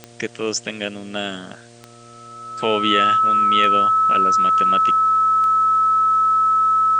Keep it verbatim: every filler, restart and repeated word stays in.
que todos tengan una fobia, un miedo a las matemáticas.